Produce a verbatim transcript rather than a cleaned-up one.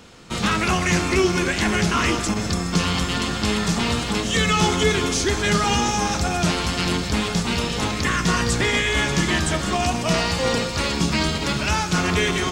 I'm lonely and blue baby every night. You know you didn't treat me right. Now my tears begin to flow. Love, I need you.